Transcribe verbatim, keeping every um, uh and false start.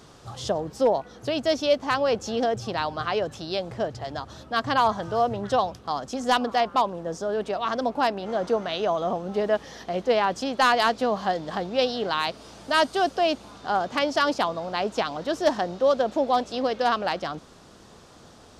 手作，所以这些摊位集合起来，我们还有体验课程哦。那看到很多民众哦，其实他们在报名的时候就觉得哇，那么快名额就没有了。我们觉得，哎，对啊，其实大家就很很愿意来，那就对呃摊商小农来讲哦，就是很多的曝光机会对他们来讲。